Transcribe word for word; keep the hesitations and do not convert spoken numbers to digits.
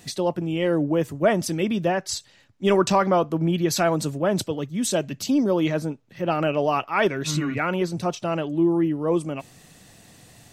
still up in the air with Wentz. And maybe that's, you know, we're talking about the media silence of Wentz, but like you said, the team really hasn't hit on it a lot either. Mm-hmm. Sirianni hasn't touched on it. Lurie, Roseman.